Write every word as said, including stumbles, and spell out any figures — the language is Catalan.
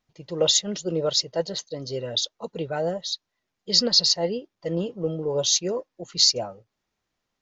Titulacions d'universitats estrangeres o privades és necessari tenir l'homologació oficial.